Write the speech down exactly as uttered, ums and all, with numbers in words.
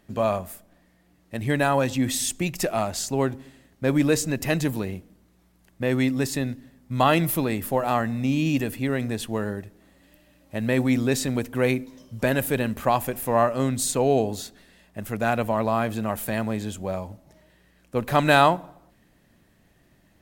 above. And here now as you speak to us, Lord, may we listen attentively. May we listen mindfully for our need of hearing this word. And may we listen with great benefit and profit for our own souls and for that of our lives and our families as well. Lord, come now.